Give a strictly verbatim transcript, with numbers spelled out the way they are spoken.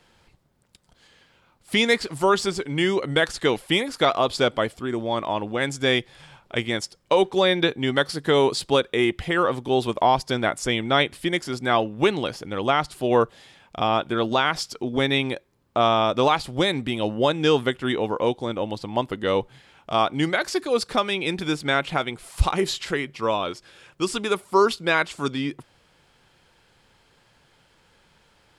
Phoenix versus New Mexico. Phoenix got upset by three to one on Wednesday against Oakland. New Mexico split a pair of goals with Austin that same night. Phoenix is now winless in their last four. Uh, their last winning, uh, the last win being a one nil victory over Oakland almost a month ago. Uh, New Mexico is coming into this match having five straight draws. This will be the first match for the